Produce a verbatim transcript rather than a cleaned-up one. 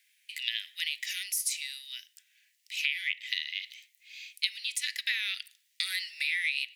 uh, when it comes to parenthood. And when you talk about unmarried